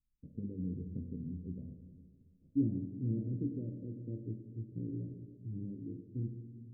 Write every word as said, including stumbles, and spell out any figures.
when they know there's something is off. Yeah, yeah, I think that, that, that is, is very well. I like it.